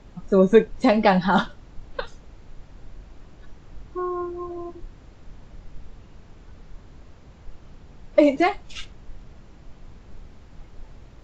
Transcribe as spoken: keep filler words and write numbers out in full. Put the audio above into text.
是不是这样刚好？哦，哎，这样